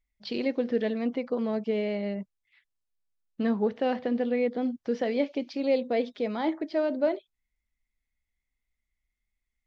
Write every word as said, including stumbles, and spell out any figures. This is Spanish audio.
Chile culturalmente como que nos gusta bastante el reggaetón. ¿Tú sabías que Chile es el país que más escucha Bad Bunny?